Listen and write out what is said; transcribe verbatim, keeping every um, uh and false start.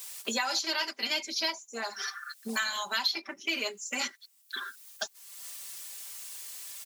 Я очень рада принять участие на вашей конференции.